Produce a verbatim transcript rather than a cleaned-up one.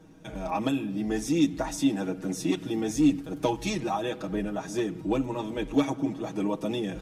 عمل لمزيد تحسين هذا التنسيق، لمزيد توطيد العلاقة بين الأحزاب والمنظمات وحكومة الوحدة الوطنية